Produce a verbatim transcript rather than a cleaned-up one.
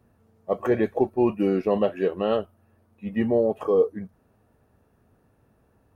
après les propos de Jean-Marc Germain qui démontrent une